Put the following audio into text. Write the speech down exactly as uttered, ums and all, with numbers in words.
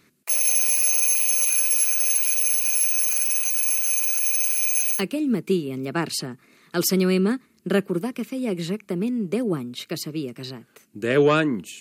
Aquell matí, en llevar-se, el senyor M recordà que feia exactament deu anys que s'havia casat. Deu anys!